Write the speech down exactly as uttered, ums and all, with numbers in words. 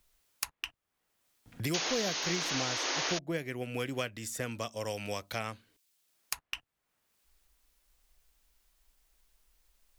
Thigũkũ ya Christmas ikũngũyagĩrwo mweri wa December oro mwaka.